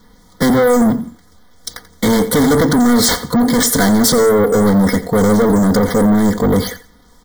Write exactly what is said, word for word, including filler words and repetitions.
Pero, eh, ¿qué es lo que tú más como que extrañas o, o bueno, recuerdas de alguna otra forma del colegio?